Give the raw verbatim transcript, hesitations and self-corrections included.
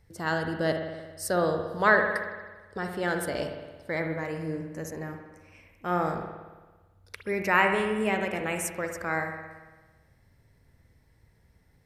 Brutality. But so Mark, my fiance, for everybody who doesn't know, um, we were driving. He had like a nice sports car.